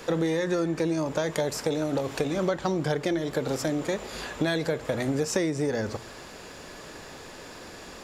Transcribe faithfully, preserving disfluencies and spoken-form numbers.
भी है जो इनके लिए होता है, कैट्स के लिए और डॉग के लिए, बट हम घर के नेल कटर से इनके नेल कट करेंगे जिससे ईजी रहे। तो